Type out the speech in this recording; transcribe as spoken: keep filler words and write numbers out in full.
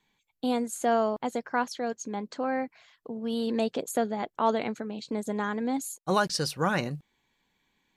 And so as a Crossroads mentor, we make it so that all their information is anonymous. Alexis Ryan